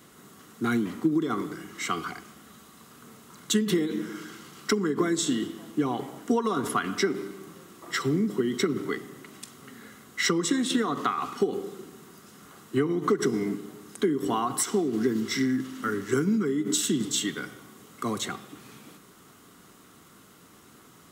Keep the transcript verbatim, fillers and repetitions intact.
难以估量的伤害。今天，中美关系要拨乱反正，重回正轨，首先需要打破由各种对华错误认知而人为砌起的高墙。